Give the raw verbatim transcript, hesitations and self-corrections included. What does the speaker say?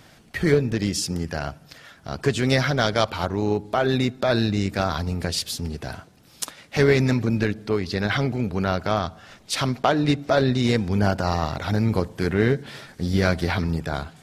표현들이 있습니다. 그 중에 하나가 바로 빨리빨리가 아닌가 싶습니다. 해외에 있는 분들도 이제는 한국 문화가 참 빨리빨리의 문화다라는 것들을 이야기합니다.